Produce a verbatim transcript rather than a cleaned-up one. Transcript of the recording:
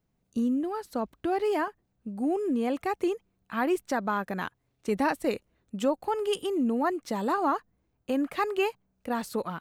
ᱤᱧ ᱱᱚᱶᱟ ᱥᱳᱯᱴᱳᱭᱟᱨ ᱨᱮᱭᱟᱜ ᱜᱩᱱ ᱧᱮᱞ ᱠᱟᱛᱮᱧ ᱟᱹᱲᱤᱥ ᱪᱟᱵᱟ ᱟᱠᱟᱱᱟ ᱪᱮᱫᱟᱜ ᱥᱮ ᱡᱚᱠᱷᱚᱱ ᱜᱮ ᱤᱧ ᱱᱚᱶᱟᱧ ᱪᱟᱞᱟᱣᱟ ᱮᱱᱠᱷᱟᱱ ᱜᱮ ᱠᱨᱟᱥᱚᱜᱼᱟ ᱾